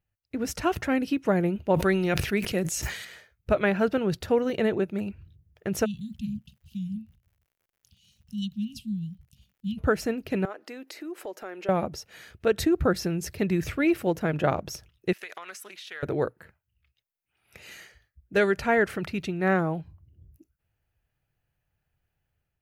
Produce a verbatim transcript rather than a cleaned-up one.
It was tough trying to keep writing while bringing up three kids, but my husband was totally in it with me, and so it worked out fine. The Leguin's rule: one person cannot do two full-time jobs, but two persons can do three full-time jobs if they honestly share the work. Though retired from teaching now,